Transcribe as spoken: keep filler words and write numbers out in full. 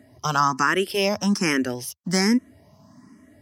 on all body care and candles. Then